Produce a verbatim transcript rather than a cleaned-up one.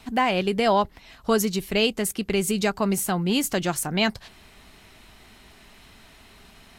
da L D O. Rose de Freitas, que preside a Comissão Mista de Orçamento,